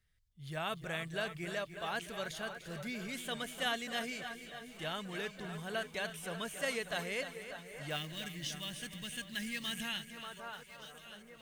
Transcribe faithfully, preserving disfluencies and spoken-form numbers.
या ब्रँडला गेल्या पाच वर्षात कधीही समस्या आली नाही, त्यामुळे तुम्हाला त्यात समस्या येत आहेत यावर विश्वासच बसत नाहीये माझा.